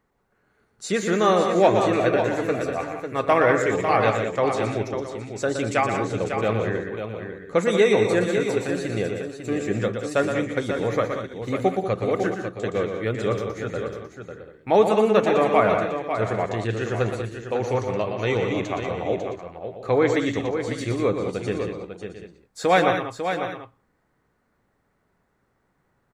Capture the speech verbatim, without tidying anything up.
其实呢，古往今来的知识分子啊，那当然是有大量的朝前暮楚、三姓家奴式的无良文人，可是也有坚持自身信念、遵循着三军可以夺帅、匹夫不可夺志这个原则处事的人。毛泽东的这段话呀，则是把这些知识分子都说成了没有立场的毛，可谓是一种极其恶毒的见解。此外呢，此外呢。